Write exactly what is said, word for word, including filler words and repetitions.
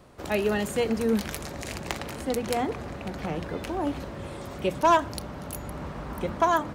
All right, you want to sit and do sit again? Okay, good boy. Give paw. Give paw.